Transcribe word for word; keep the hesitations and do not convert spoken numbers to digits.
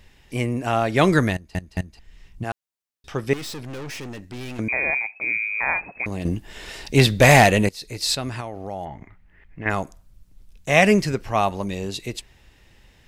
in uh, younger men tend to. Now, pervasive notion that being a masculine is bad and it's it's somehow wrong. Now, adding to the problem is it's